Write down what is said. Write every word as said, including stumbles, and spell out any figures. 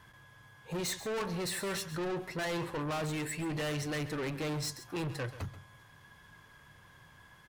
He scored his first goal playing for Lazio a few days later against Inter.